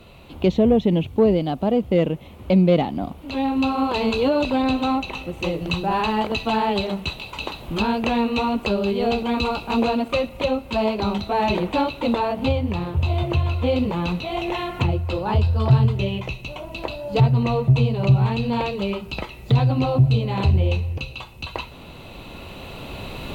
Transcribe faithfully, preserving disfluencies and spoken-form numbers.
que solo se nos pueden aparecer en verano. Grandma and your grandma were sitting by the fire. My grandma told your grandma, I'm gonna set your flag on fire. You're talking about hey now, hey now, Aiko, Aiko, ande, Giacomo Fino, anane, Giacomo Finane.